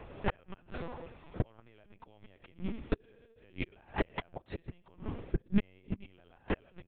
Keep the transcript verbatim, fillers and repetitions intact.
Onhan niillä niinku omiakin pelilähejä, mut siis niinku ne ei niillä lähellä niinku